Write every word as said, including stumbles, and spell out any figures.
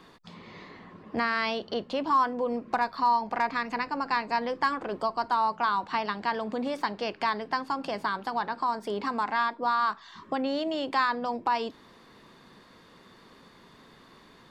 นายอิทธิพรบุญประคองประธานคณะกรรมการการเลือกตั้งหรือกกต.กล่าวภายหลังการลงพื้นที่สังเกตการเลือกตั้งซ่อมเขตสามจังหวัดนครศรีธรรมราชว่าวันนี้มีการลงไป